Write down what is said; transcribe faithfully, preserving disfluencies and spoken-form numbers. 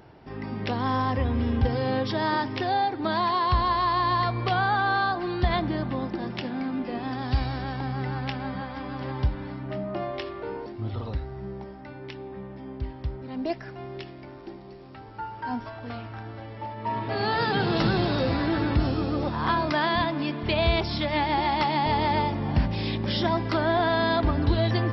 Barımdı jatırma, bol мәңгі бол қасымда. Мөлдір қалай? Рамбек, танысып қояйық. Алаң етпеші, жалқы